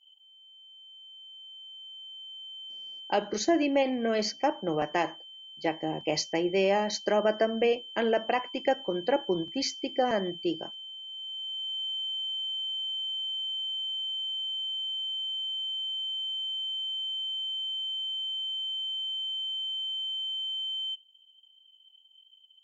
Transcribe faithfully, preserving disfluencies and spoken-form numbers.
El procediment no és cap novetat, ja que aquesta idea es troba també en la pràctica contrapuntística antiga.